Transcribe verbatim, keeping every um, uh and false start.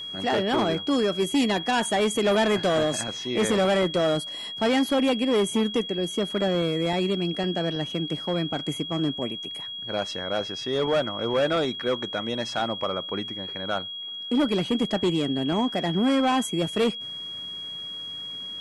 Claro, estudio. no, estudio, oficina, casa, es el hogar de todos. Así es. Es el hogar de todos. Fabián Soria, quiero decirte, te lo decía fuera de, de aire, me encanta ver la gente joven participando en política. Gracias, gracias. Sí, es bueno, es bueno y creo que también es sano para la política en general. Es lo que la gente está pidiendo, ¿no? Caras nuevas, ideas frescas.